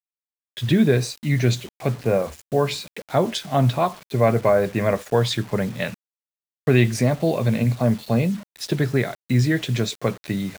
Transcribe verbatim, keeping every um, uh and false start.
To do this, you just put the force out on top divided by the amount of force you're putting in. For the example of an inclined plane, it's typically easier to just put the